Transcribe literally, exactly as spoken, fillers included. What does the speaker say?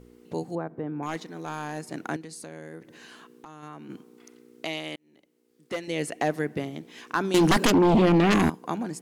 people who have been marginalized and underserved, um, and than there's ever been. I mean, look at me here now. I'm on a